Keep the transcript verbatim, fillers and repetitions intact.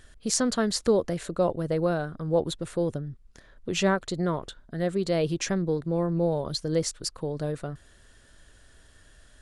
He sometimes thought they forgot where they were and what was before them, but Jacques did not, and every day he trembled more and more as the list was called over.